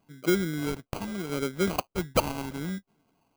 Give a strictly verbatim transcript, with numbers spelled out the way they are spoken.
D ayen yerkan ɣer bab ad d-yurin.